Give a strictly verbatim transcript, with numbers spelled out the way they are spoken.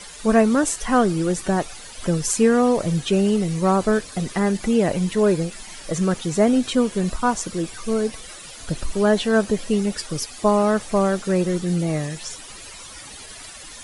What I must tell you is that, though Cyril and Jane and Robert and Anthea enjoyed it as much as any children possibly could, the pleasure of the Phoenix was far, far greater than theirs.